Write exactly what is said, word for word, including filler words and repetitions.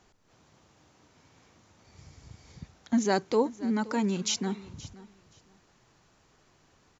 зато на конечно